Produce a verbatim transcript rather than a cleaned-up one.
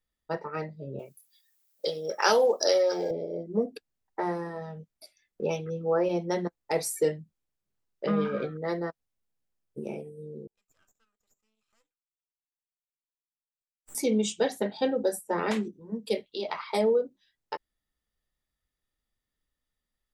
عنها يعني. آآ أو آآ ممكن آآ يعني هواية إن أنا أرسم، آآ إمم. إن أنا يعني بُصّي مش بارسم حلو، بس عندي ممكن إيه، أحاول أ